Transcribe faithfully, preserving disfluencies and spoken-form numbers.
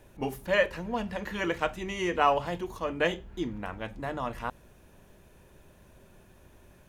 บุฟเฟ่ทั้งวันทั้งคืนเลยครับที่นี่เราให้ทุกคนได้อิ่มหนำกันแน่นอนครับ